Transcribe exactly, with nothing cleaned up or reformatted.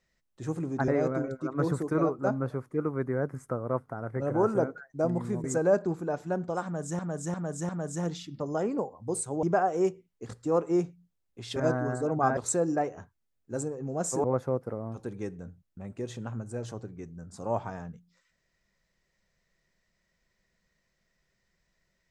تشوف له فيديوهات ايوه والتيك لما توكس شفت له والكلام ده. لما شفت له فيديوهات استغربت على ما انا فكرة بقول عشان انا لك دمه يعني خفيف، مريض. مسلسلاته وفي الافلام طلع احمد زاهر احمد زاهر احمد زاهر احمد زاهر الش- مطلعينه. بص هو دي بقى ايه اختيار ايه الشباب وهزاره مع آه الشخصيه اللايقه. لازم الممثل هو شاطر اه. شاطر جدا، ما انكرش ان احمد زاهر شاطر جدا صراحه يعني.